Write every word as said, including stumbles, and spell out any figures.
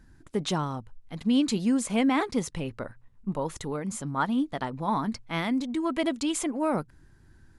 the job and mean to use him and his paper, both to earn some money that I want and do a bit of decent work.